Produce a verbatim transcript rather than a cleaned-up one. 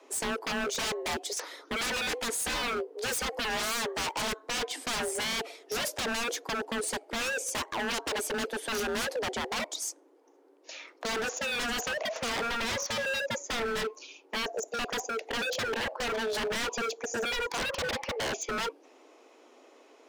são como diabetes. Uma alimentação desregulada, ela pode fazer justamente como consequência o aparecimento e o surgimento da diabetes? Pode sim, mas eu sempre falo, não é só alimentação, né? Eu explico assim que pra gente abrir o quadro de diabetes, a gente precisa montar um quebra-cabeça, né?